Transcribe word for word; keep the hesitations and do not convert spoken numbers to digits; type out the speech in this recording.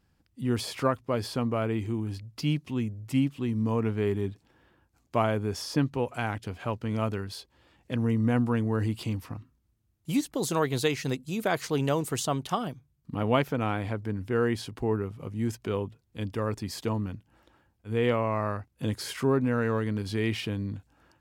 you're struck by somebody who is deeply, deeply motivated by the simple act of helping others and remembering where he came from. YouthPool is an organization that you've actually known for some time. My wife and I have been very supportive of YouthBuild and Dorothy Stoneman. They are an extraordinary organization